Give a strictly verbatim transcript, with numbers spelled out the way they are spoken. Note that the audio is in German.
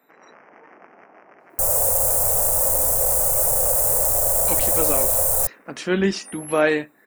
Okay, pass auf. Natürlich, Dubai